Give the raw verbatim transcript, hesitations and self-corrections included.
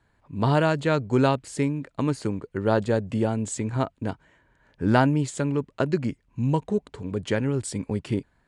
ꯃꯍꯥꯔꯥꯖꯥ ꯒꯨꯂꯥꯕ ꯁꯤꯡꯍ ꯑꯃꯁꯨꯡ ꯔꯥꯖꯥ ꯙꯤꯌꯥꯟ ꯁꯤꯡꯍꯅ ꯂꯥꯟꯃꯤ ꯁꯪꯂꯨꯞ ꯑꯗꯨꯒꯤ ꯃꯀꯣꯛ ꯊꯣꯡꯕ ꯖꯦꯅꯔꯦꯜꯁꯤꯡ ꯑꯣꯏꯈꯤ꯫